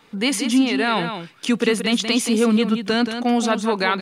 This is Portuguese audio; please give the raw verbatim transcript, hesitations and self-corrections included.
Desse dinheirão que o presidente tem se reunido tanto com os advogados